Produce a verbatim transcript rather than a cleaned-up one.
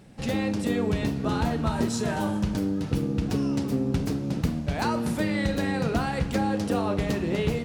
Can't do it by myself. I'm feeling like a dog at eight.